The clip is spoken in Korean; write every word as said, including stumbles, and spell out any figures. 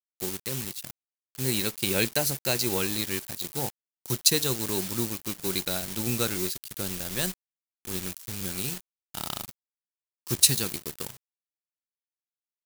보기 때문이죠. 근데 이렇게 열다섯 가지 원리를 가지고 구체적으로 무릎을 꿇고 우리가 누군가를 위해서 기도한다면 우리는 분명히 아, 구체적이고도